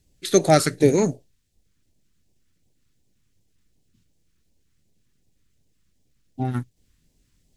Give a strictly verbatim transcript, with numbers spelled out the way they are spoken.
तो खा सकते हो। हाँ